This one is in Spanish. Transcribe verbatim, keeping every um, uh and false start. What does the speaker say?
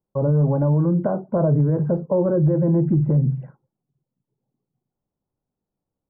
de buena voluntad para diversas obras de beneficencia.